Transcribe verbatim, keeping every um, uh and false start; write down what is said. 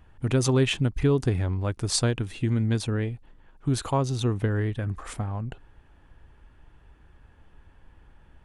No desolation appealed to him like the sight of human misery, whose causes are varied and profound.